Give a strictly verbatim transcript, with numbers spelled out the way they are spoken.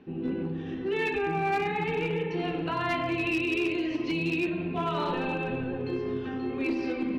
Liberated by these deep waters, we submit.